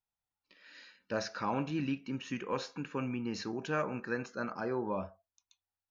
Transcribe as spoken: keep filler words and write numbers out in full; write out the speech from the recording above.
Das County liegt im Südosten von Minnesota und grenzt an Iowa.